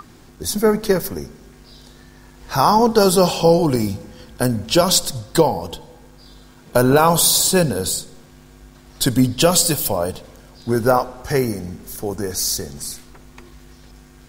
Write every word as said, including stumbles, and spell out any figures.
Listen very carefully. How does a holy and just God allow sinners to be justified without paying for their sins?